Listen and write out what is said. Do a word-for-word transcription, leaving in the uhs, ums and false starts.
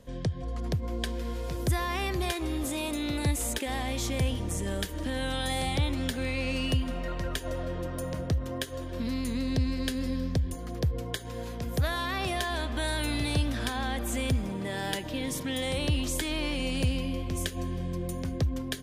Diamonds in the sky, shades of pearl and green. Mm-hmm. Fire burning hearts in darkest places.